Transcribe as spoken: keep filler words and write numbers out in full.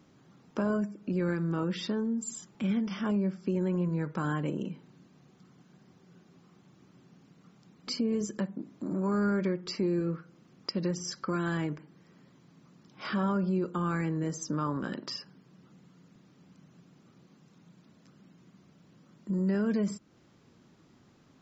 both your emotions and how you're feeling in your body. Choose a word or two to describe how you are in this moment. Notice